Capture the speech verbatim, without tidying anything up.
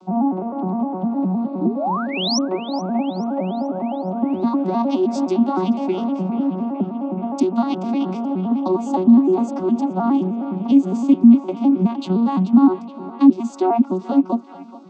H Dubai Creek. Dubai Creek, also known as Khor Dubai, is a significant natural landmark and historical focal